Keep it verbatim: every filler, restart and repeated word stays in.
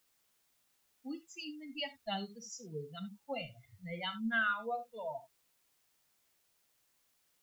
Wyt ti'n mynd i adael dy swydd am chwech neu am naw o'r gloch?